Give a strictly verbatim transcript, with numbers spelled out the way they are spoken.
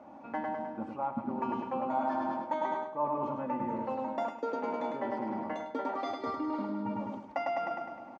The flag goes for the last God knows how many years.